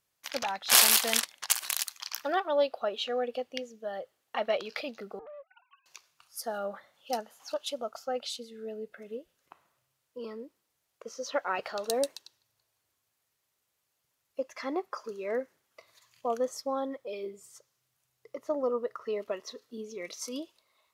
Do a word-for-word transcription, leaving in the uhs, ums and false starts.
the bag she comes in. I'm not really quite sure where to get these, but I bet you could Google. So, yeah, this is what she looks like. She's really pretty. And this is her eye color. It's kind of clear. Well, this one is, it's a little bit clear, but it's easier to see.